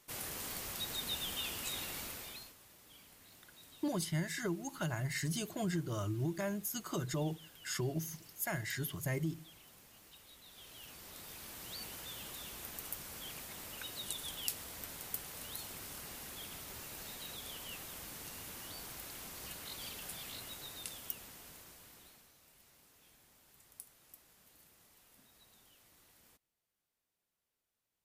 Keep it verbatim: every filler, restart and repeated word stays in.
目前是乌克兰实际控制的卢甘兹克州首府暂时所在地。